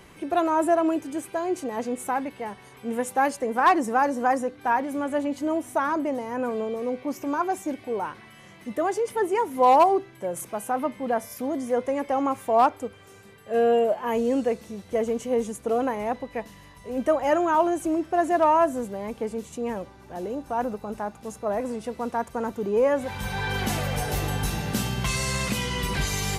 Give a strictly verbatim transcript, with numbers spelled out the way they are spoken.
que para nós era muito distante, né? A gente sabe que a universidade tem vários e vários e vários hectares, mas a gente não sabe, né? Não, não, não costumava circular. Então a gente fazia voltas, passava por açudes. Eu tenho até uma foto uh, ainda que, que a gente registrou na época. Então eram aulas assim, muito prazerosas, né? Que a gente tinha, além, claro, do contato com os colegas, a gente tinha contato com a natureza.